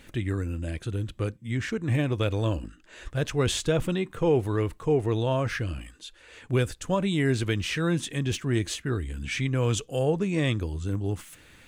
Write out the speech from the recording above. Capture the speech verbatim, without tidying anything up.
after you're in an accident, but you shouldn't handle that alone. That's where Stephanie Cover of Cover Law shines. With twenty years of insurance industry experience, she knows all the angles and will